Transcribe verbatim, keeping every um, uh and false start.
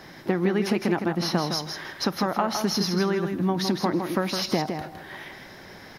They're really taken up by the cells. So for us, this is really the most important first step